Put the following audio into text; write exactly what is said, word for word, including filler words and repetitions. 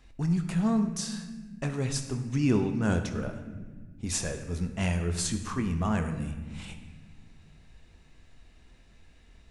When you can't arrest the real murderer, he said with an air of supreme irony,